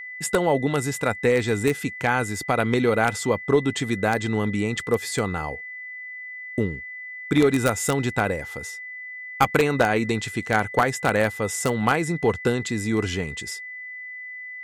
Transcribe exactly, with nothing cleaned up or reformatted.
estão algumas estratégias eficazes para melhorar sua produtividade no ambiente profissional. um. Priorização de tarefas. Aprenda a identificar quais tarefas são mais importantes e urgentes.